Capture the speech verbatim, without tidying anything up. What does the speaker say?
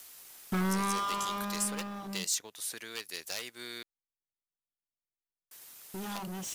全然できんくて、それって仕事する上でだいぶいや、確